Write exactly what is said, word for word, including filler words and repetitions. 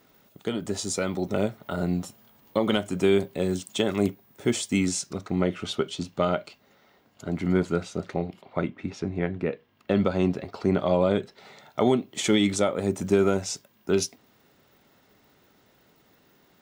I've got it disassembled now, and what I'm going to have to do is gently push these little micro switches back and remove this little white piece in here and get in behind it and clean it all out. I won't show you exactly how to do this. There's